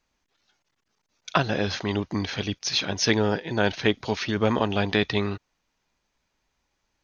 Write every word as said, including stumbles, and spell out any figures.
Alle elf Minuten verliebt sich ein Single in ein Fake-Profil beim Online-Dating.